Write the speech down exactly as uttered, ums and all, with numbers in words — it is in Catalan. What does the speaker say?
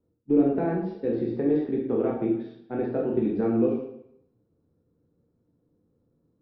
Durant anys, els sistemes criptogràfics han estat utilitzant-los